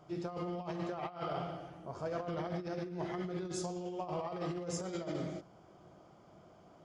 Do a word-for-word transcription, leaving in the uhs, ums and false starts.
كتاب الله تعالى وخير الهدي هدي محمد صلى الله عليه وسلم